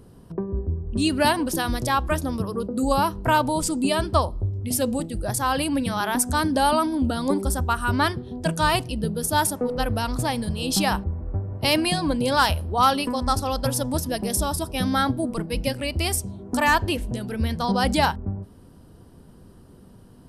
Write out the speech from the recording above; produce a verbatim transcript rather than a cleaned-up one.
Gibran bersama Capres nomor urut dua Prabowo Subianto disebut juga saling menyelaraskan dalam membangun kesepahaman terkait ide besar seputar bangsa Indonesia. Emil menilai wali kota Solo tersebut sebagai sosok yang mampu berpikir kritis, kreatif, dan bermental baja.